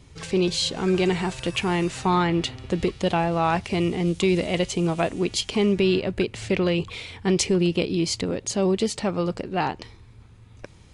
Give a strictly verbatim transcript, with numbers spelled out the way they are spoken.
Finish, I'm going to have to try and find the bit that I like and, and do the editing of it, which can be a bit fiddly until you get used to it. So we'll just have a look at that.